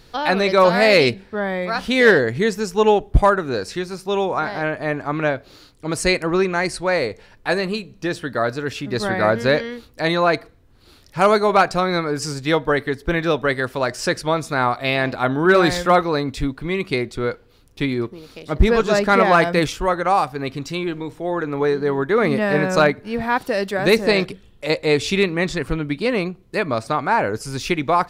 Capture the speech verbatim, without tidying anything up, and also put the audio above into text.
Oh, and they go, already, hey, right. here, here's this little part of this. Here's this little, right. I, and I'm going to, I'm going to say it in a really nice way. And then he disregards it or she disregards right. mm-hmm. it. And you're like, how do I go about telling them this is a deal breaker? It's been a deal breaker for like six months now. And I'm really right. struggling to communicate to it, to you. And people but just like, kind yeah. of like, they shrug it off and they continue to move forward in the way that they were doing it. No, and it's like, you have to address they it. They think if she didn't mention it from the beginning, it must not matter. This is a shitty box